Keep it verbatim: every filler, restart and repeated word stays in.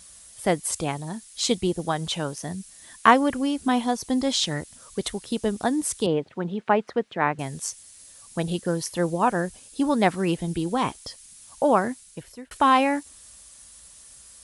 said Stana, should be the one chosen, I would weave my husband a shirt which will keep him unscathed when he fights with dragons. When he goes through water, he will never even be wet. Or, if through fire,